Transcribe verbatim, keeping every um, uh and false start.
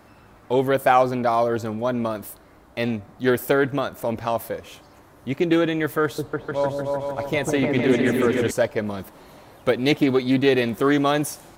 over a thousand dollars in one month in your third month on Palfish. You can do it in your first, well, I can't say you can do it in your first or second month. But Nikki, what you did in three months,